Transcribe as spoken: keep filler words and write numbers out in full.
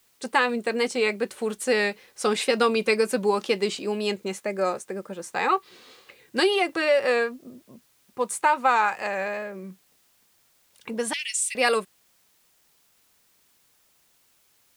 czytałam w internecie, jakby twórcy są świadomi tego, co było kiedyś i umiejętnie z tego, z tego korzystają. No i jakby e, podstawa, e, jakby zarys serialu